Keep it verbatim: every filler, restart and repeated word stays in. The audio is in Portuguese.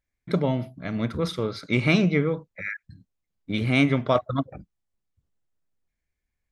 Muito bom, é muito gostoso. E rende, viu? E rende um potão.